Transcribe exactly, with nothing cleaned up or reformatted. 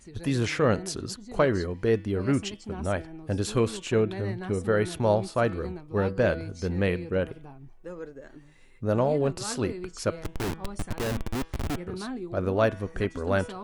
With these assurances, Kwairyu obeyed the Uruchi good night, and his host showed him to a very small side room where a bed had been made ready. Then all went to sleep except the by the light of a paper lantern.